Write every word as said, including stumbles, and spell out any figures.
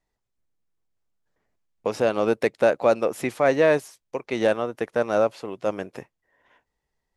O sea, no detecta, cuando si falla es porque ya no detecta nada absolutamente.